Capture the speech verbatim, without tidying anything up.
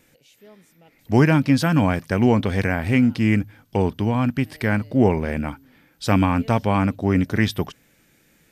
Voidaankin sanoa, että luonto herää henkiin oltuaan pitkään kuolleena, samaan tapaan kuin Kristuksen